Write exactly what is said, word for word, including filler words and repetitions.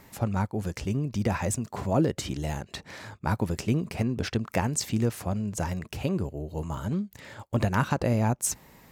von Marc-Uwe Kling, die da heißen Quality Land. Marc-Uwe Kling kennen bestimmt ganz viele von seinen Känguru-Romanen. Und danach hat er ja